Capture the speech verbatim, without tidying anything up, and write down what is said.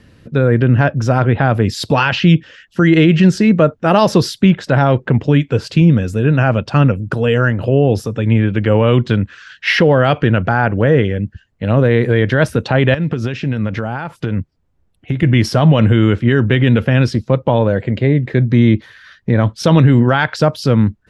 They didn't ha- exactly have a splashy free agency, but that also speaks to how complete this team is. They didn't have a ton of glaring holes that they needed to go out and shore up in a bad way. And, you know, they, they addressed the tight end position in the draft, and he could be someone who, if you're big into fantasy football there, Kincaid could be, you know, someone who racks up some